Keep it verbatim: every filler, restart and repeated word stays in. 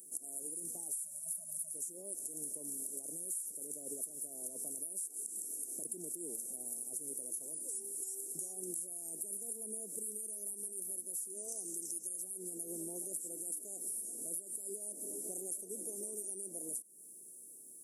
Uh, obrim pas en aquesta manifestació, gent com l'Ernest, que ve de Vilafranca del Penedès. Per quin motiu uh, has vingut a Barcelona? Doncs uh, aquesta és la meva primera gran manifestació, amb vint-i-tres anys hi ha hagut moltes, però aquesta és aquella per l'Estatut, però no únicament per l'Estatut.